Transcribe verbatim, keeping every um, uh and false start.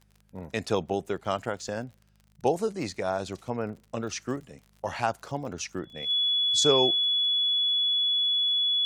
mm. until both their contracts end. Both of these guys are coming under scrutiny or have come under scrutiny. So